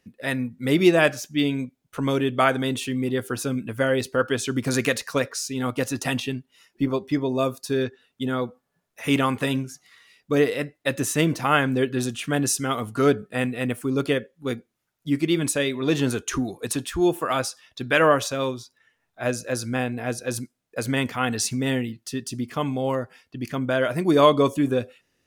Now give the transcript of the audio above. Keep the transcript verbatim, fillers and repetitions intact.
And maybe that's being promoted by the mainstream media for some nefarious purpose, or because it gets clicks, you know, it gets attention. People, people love to, you know, hate on things. But at, at the same time, there, there's a tremendous amount of good. And and if we look at, like, you could even say religion is a tool. It's a tool for us to better ourselves as as men, as as as mankind, as humanity, to, to become more, to become better. I think we all go through the